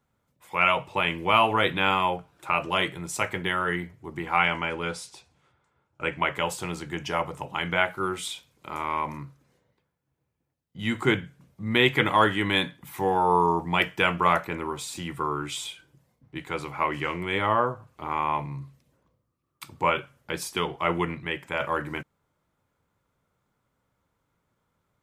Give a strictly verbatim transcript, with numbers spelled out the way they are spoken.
flat out playing well right now. Todd Light in the secondary would be high on my list. I think Mike Elston does a good job with the linebackers. Um, you could make an argument for Mike Denbrock and the receivers because of how young they are. Um, but I still, I wouldn't make that argument.